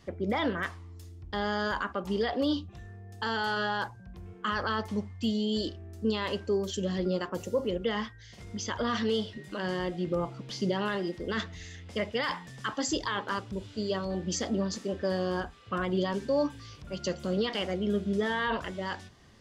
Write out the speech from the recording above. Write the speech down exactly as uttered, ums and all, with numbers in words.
terpidana uh, apabila nih uh, alat buktinya itu sudah dinyatakan cukup, ya udah bisa lah nih uh, dibawa ke persidangan gitu. Nah, kira-kira apa sih alat-alat bukti yang bisa dimasukin ke pengadilan tuh? Kayak contohnya kayak tadi lo bilang ada